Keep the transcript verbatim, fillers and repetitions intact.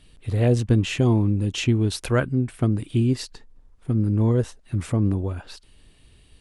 It has been shown that she was threatened from the east, from the north, and from the west.